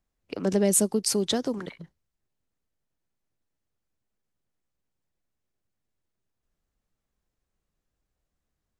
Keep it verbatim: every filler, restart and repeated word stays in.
मतलब ऐसा कुछ सोचा तुमने?